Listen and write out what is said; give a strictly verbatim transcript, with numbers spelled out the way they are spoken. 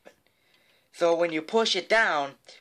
So when you push it down,